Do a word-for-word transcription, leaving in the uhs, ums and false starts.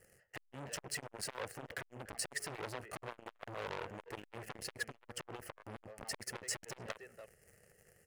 en to timer, så var jeg fuldt kørende på tekst-tv, og så kom jeg med, med det fem seks minutter, tog det for på tekst-tv, tekst-tv,